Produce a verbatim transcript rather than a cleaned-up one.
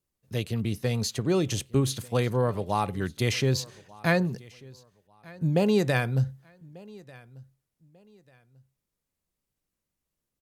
They can be things to really just boost the flavor of a lot of your dishes. And many of them, many of them,